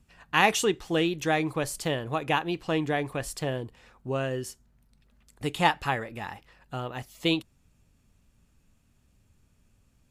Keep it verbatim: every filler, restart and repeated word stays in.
I actually played Dragon Quest X. What got me playing Dragon Quest X was the cat pirate guy. Um, I think